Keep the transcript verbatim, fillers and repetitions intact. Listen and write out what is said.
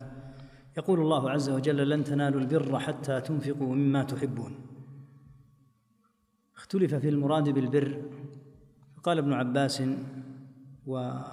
يقول الله عز وجل: لن تنالوا البر حتى تنفقوا مما تحبون. اختلف في المراد بالبر، قال ابن عباس و